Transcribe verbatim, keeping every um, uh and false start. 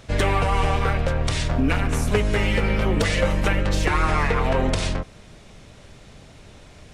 Dog, not sleeping with a child.